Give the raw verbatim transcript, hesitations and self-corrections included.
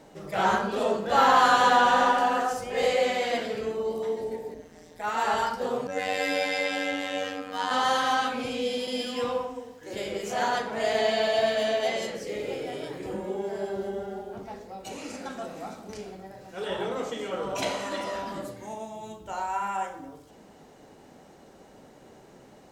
Canto un pas per lu, canto un per mio, che s'arpeggi tu. Allora, loro signore. Montagno,